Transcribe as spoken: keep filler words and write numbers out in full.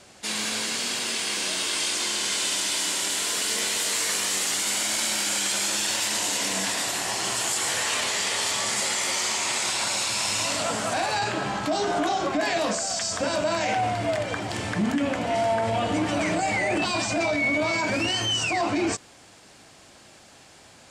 Daarbij die kan niet lekker afstelling van de wagen net toch iets.